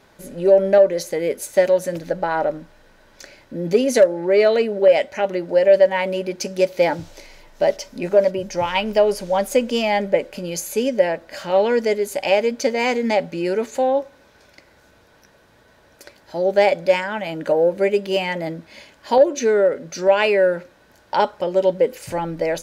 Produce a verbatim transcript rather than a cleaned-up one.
You'll notice that it settles into the bottom. These are really wet, probably wetter than I needed to get them. But you're going to be drying those once again. But can you see the color that is added to that? Isn't that beautiful? Hold that down and go over it again. And hold your dryer up a little bit from there.